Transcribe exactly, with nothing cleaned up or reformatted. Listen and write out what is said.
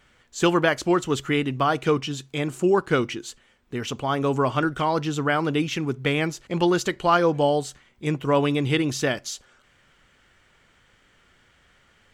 Silverback Sports was created by coaches and for coaches. They are supplying over one hundred colleges around the nation with bands and ballistic plyo balls in throwing and hitting sets.